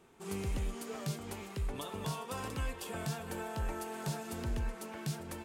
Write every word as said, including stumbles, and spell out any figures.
من باور نکردم